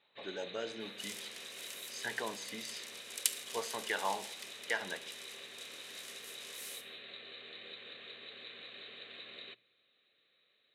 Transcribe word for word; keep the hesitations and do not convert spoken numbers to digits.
de la base nautique cinquante-six trois cent quarante Carnac.